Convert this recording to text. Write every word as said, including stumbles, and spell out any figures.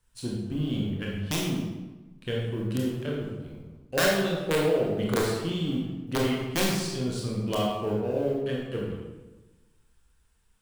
It's a being, and He can forgive everything, all and for all, because He gave His innocent blood for all and everything.